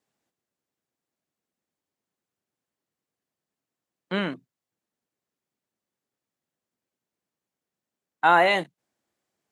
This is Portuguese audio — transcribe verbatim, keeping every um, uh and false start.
Hum. Ah, é?